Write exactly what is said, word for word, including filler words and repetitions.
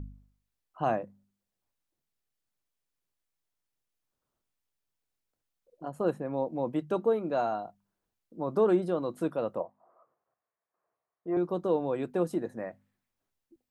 はい。あ、そうですね、もうもうビットコインが、もうドル以上の通貨だということをもう言って欲しいですね。